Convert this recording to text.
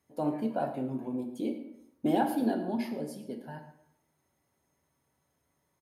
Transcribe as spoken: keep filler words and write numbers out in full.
tenté par de nombreux métiers, mais a finalement choisi d'être